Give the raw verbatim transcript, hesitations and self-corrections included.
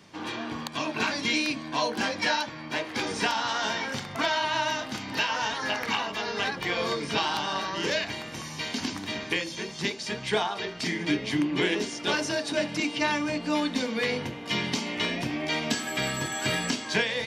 Old-timey, old-time, life goes on. Rock, la, la, la, the life goes on. Yeah. Desmond takes a trolley to the jewelry store. Buys a twenty carat gold ring.